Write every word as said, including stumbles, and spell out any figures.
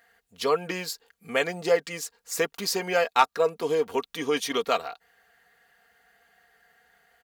Jaundice, meningitis, সেপ্টিসেমিয়ায় আক্রান্ত হয়ে ভর্তি হয়েছিল তারা।